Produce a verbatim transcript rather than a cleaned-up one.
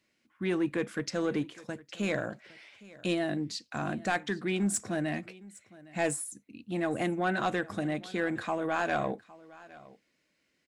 really good fertility care. And uh, Doctor Green's clinic has, you know, and one other clinic here in Colorado